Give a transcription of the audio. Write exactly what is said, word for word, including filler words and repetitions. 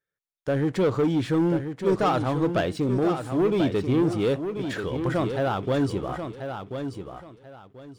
但是这和一生为大唐和百姓谋福利的狄仁杰扯不上太大关系吧？